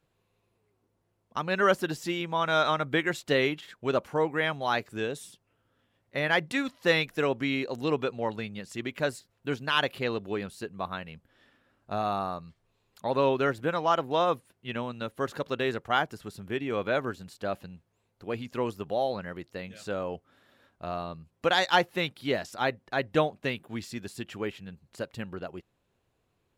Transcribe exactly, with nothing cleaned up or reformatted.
I'm interested to see him on a on a bigger stage with a program like this. And I do think there will be a little bit more leniency because there's not a Caleb Williams sitting behind him. Um, although there's been a lot of love, you know, in the first couple of days of practice with some video of Evers and stuff and the way he throws the ball and everything. Yeah. So, um, but I, I think, yes, I, I don't think we see the situation in September that we